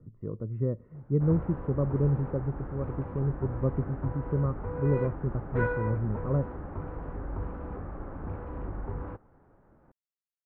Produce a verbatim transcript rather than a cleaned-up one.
Jo, takže jednou si třeba budeme říkat, že kupovat bitcoiny pod dvacet tisícema bylo vlastně taky jako možné, ale